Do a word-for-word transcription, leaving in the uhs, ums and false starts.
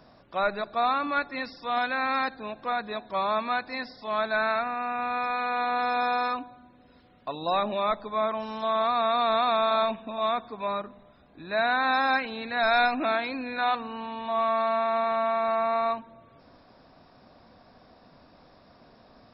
قد قامت الصلاة قد قامت الصلاة الله أكبر الله أكبر لا إله إلا الله.